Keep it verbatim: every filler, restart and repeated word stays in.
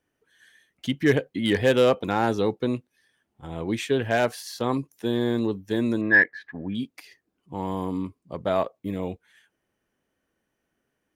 keep your your head up and eyes open. Uh, we should have something within the next week um, about, you know,